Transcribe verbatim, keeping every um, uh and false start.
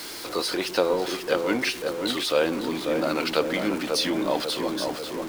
das Recht darauf, erwünscht zu sein und in einer stabilen Beziehung aufzuwachsen.